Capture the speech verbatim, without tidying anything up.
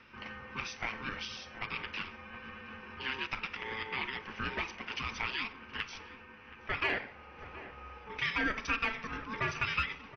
Mas Faris meneliti. Ianya tak terkenal dengan performance pekerjaan saya, Nancy. Faham? Mungkin awak bercadang untuk berpulang sekali lagi.